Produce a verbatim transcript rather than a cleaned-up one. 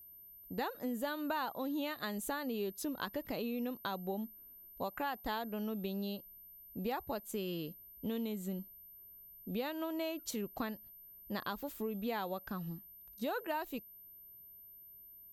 Dam nzamba a ohia ansa na yetum akeka yinum abom wo krataa do no benyi bia pote no nezin. Bia no na echiri kwan na afoforo bia waka ho. Geographic